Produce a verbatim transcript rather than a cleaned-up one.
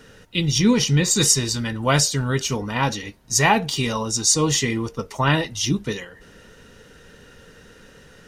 In Jewish mysticism and Western ritual magic, Zadkiel is associated with the planet Jupiter.